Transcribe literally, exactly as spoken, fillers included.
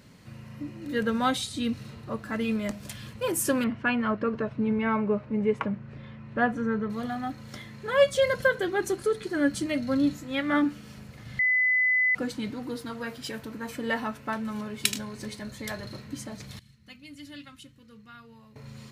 wiadomości o Karimie. Więc w sumie fajny autograf, nie miałam go, więc jestem bardzo zadowolona. No i dzisiaj naprawdę bardzo krótki ten odcinek, bo nic nie ma. Jakoś niedługo znowu jakieś autografy Lecha wpadną, może się znowu coś tam przejadę podpisać. Tak więc jeżeli wam się podobało,